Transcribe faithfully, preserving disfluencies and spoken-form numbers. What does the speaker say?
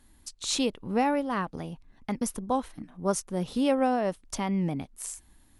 cheered very loudly, and Mister Boffin was the hero of ten minutes.